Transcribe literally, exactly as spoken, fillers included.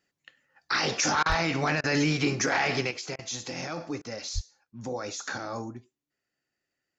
I tried one of the leading Dragon extensions to help with this voice code.